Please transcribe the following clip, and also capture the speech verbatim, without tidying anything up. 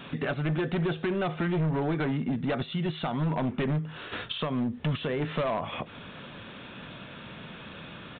Altså det bliver, det bliver spændende at følge Heroic, og jeg vil sige det samme om dem, som du sagde før.